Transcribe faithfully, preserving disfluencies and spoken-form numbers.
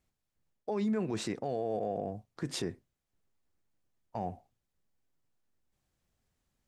어, 임용고시. 어, 어, 어, 어. 그치. 어.